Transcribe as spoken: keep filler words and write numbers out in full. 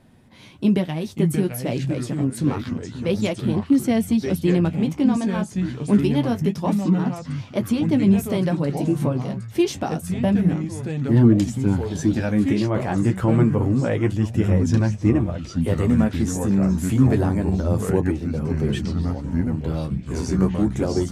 im Bereich der C O zwei Speicherung zu machen. Welche Erkenntnisse er sich aus Dänemark mitgenommen hat und wen er dort getroffen hat, erzählt der Minister in der heutigen Folge. Viel Spaß beim Hören. Herr Minister, wir sind gerade in Dänemark angekommen. Warum eigentlich die Reise nach Dänemark? Ja, Dänemark ist in vielen Belangen äh, Vorbild in der Europäischen Union. Und äh, es ist immer gut, glaube ich,